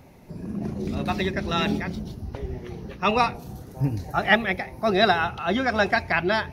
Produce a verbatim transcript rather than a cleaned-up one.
Ở bắt cái dưới cắt lên cắt không có ở em có nghĩa là ở dưới cắt lên cắt cành á